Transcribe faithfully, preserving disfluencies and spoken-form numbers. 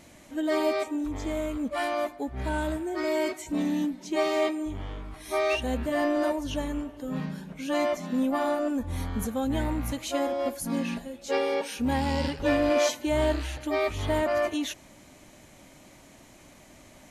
W letni dzień, w upalny letni dzień, przede mną zrzęto żytni łan, dzwoniących sierpów słyszeć szmer i świerszczów szept i